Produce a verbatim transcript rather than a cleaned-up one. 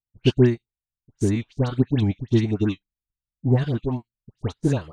പക്ഷേ safe target meet ചെയ്യുന്നതിൽ ഞാൻ അല്പം സ്വസ്ഥനാണ്.